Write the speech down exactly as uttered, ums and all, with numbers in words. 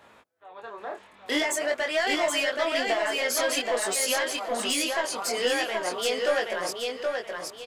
La Secretaría de Gobierno brindará atención psicosocial, jurídica, subsidio de arrendamiento, de tratamiento, de tratamiento.